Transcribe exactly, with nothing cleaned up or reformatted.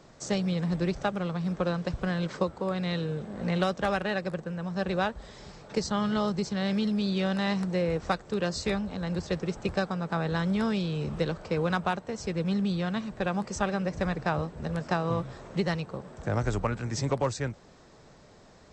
seis millones de turistas, pero lo más importante es poner el foco en el, en la otra barrera que pretendemos derribar, que son los diecinueve mil millones de facturación en la industria turística cuando acabe el año, y de los que buena parte, siete mil millones, esperamos que salgan de este mercado, del mercado británico. Además que supone el treinta y cinco por ciento.